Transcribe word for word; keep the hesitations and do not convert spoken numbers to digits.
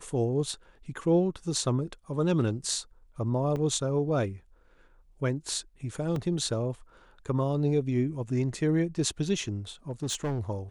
fours, he crawled to the summit of an eminence a mile or so away, whence he found himself commanding a view of the interior dispositions of the stronghold.